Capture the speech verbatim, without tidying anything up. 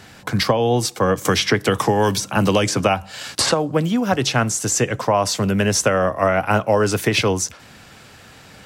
controls for, for stricter curbs and the likes of that. So when you had a chance to sit across from the minister or, or his officials,